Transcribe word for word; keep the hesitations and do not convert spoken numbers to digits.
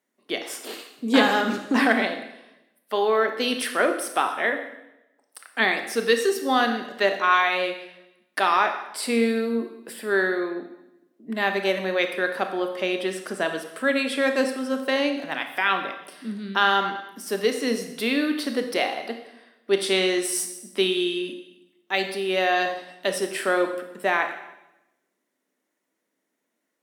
Yes. Yeah. Um, all right. For the trope spotter. All right. So this is one that I got to through navigating my way through a couple of pages because I was pretty sure this was a thing, and then I found it. Mm-hmm. Um, so this is Due to the Dead, which is the idea as a trope that